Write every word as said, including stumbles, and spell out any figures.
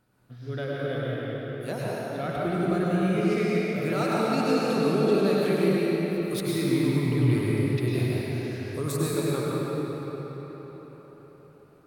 Good afternoon. या विराट कोहली के बारे में ये है कि विराट कोहली जो तो रोज जो है क्रिकेट उसके लिए न्यू न्यू ठीक है, और उसने अपना